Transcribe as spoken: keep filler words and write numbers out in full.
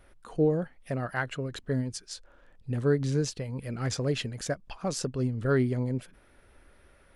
core in our actual experiences, never existing in isolation except possibly in very young infants.